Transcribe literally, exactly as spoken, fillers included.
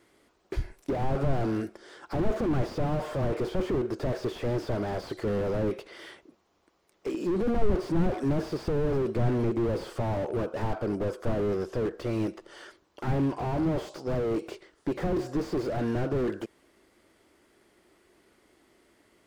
Yeah, I've, um, I know for myself, like, especially with the Texas Chainsaw Massacre, like, even though it's not necessarily Gun Media's fault what happened with Friday the thirteenth, I'm almost like, because this is another